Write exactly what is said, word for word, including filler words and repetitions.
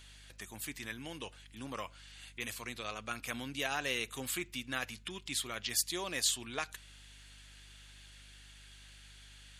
conflitti nel mondo, il numero viene fornito dalla Banca Mondiale, conflitti nati tutti sulla gestione e sull'acqua